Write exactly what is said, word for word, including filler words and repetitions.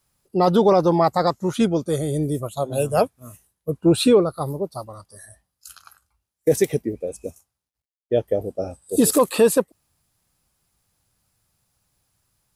नाजुक वाला जो माथा का टूसी बोलते हैं हिंदी भाषा में इधर, और टूसी वाला का हम लोग चा बनाते हैं। कैसे खेती होता है इसका, क्या क्या होता है? तो इसको खेत से